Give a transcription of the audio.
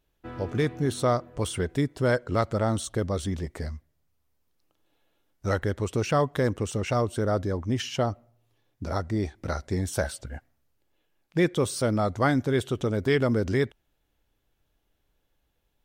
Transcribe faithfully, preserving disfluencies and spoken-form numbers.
Obletnica posvetitve Lateranske bazilike. Drage poslušalke in poslušalci Radia Ognjišča, dragi brati in sestre. Letos se na dvaintrideseto nedeljo med letom